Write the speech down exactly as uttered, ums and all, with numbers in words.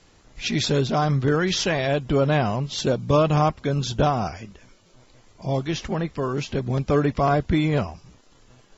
She says, I'm very sad to announce that Bud Hopkins died August twenty-first at one thirty-five p m